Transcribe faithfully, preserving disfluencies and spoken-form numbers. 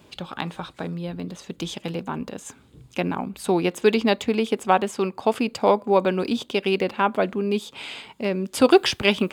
doch einfach bei mir, wenn das für dich relevant ist. Genau. So, jetzt würde ich natürlich, jetzt war das so ein Coffee Talk, wo aber nur ich geredet habe, weil du nicht ähm, zurücksprechen